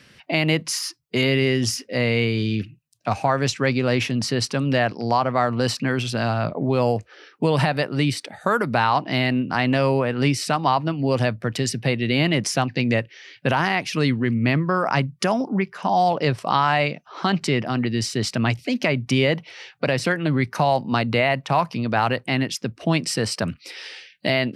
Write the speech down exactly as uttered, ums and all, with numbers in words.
And it's it is a a harvest regulation system that a lot of our listeners uh, will will have at least heard about, and I know at least some of them will have participated in. It's something that that I actually remember. I don't recall if I hunted under this system. I think I did, but I certainly recall my dad talking about it, and it's the point system. And